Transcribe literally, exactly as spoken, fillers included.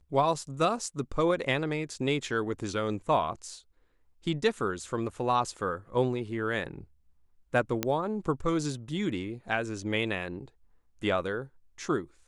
Whilst thus the poet animates nature with his own thoughts, he differs from the philosopher only herein, that the one proposes beauty as his main end, the other truth.